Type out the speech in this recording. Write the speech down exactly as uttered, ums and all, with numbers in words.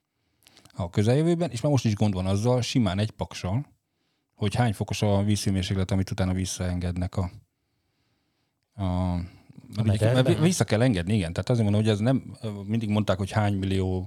a közeljövőben, és már most is gond van azzal, simán egy paksal, hogy hány fokos a vízhőmérséklet, amit utána visszaengednek a... a, a ugye, vissza kell engedni, igen. Tehát azért mondom, hogy ez nem, mindig mondták, hogy hány millió